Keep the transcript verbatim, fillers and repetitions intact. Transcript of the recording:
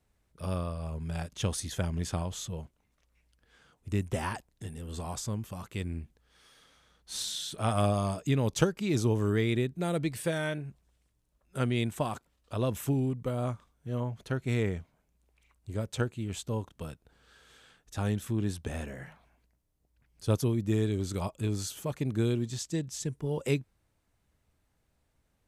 um, at Chelsea's family's house. So we did that, and it was awesome. Fucking, uh, you know, turkey is overrated. Not a big fan. I mean, fuck, I love food, bruh. You know, turkey, hey, you got turkey, you're stoked, but Italian food is better. So that's what we did. It was it was fucking good. We just did simple egg